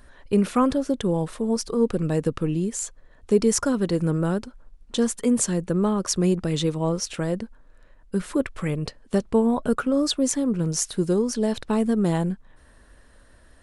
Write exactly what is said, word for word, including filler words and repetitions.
In front of the door forced open by the police, they discovered in the mud, just inside the marks made by Gevrol's tread, a footprint that bore a close resemblance to those left by the man